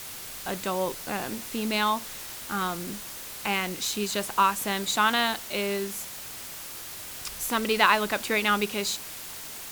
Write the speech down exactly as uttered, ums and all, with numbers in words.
adult um, female, um, and she's just awesome. Shauna is somebody that I look up to right now because